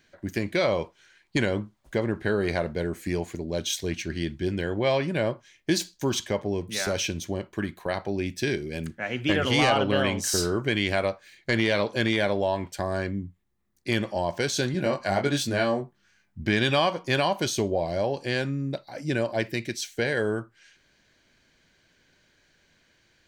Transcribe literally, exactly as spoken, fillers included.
We think, oh, you know, Governor Perry had a better feel for the legislature. He had been there. Well, you know, his first couple of yeah. sessions went pretty crappily too, and, right, he, and he had a learning bills. curve, and he had a and he had a, and he had a long time in office. And you know, Abbott has now been in off, in office a while, and you know, I think it's fair